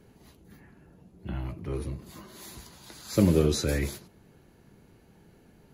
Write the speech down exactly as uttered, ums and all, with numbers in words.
No, it doesn't. Some of those say